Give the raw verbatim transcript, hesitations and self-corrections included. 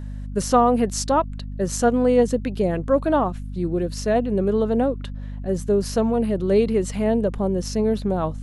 The song had stopped as suddenly as it began, broken off, you would have said, in the middle of a note, as though someone had laid his hand upon the singer's mouth.